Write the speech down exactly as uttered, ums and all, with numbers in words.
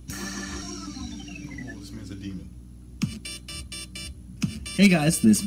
Oh, this man's a demon. Hey guys, this